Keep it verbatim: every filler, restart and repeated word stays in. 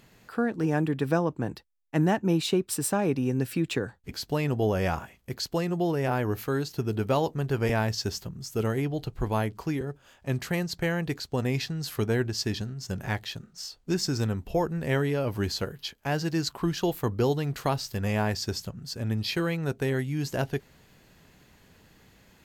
currently under development, and that may shape society in the future. Explainable A I. Explainable A I refers to the development of A I systems that are able to provide clear and transparent explanations for their decisions and actions. This is an important area of research, as it is crucial for building trust in A I systems and ensuring that they are used ethically.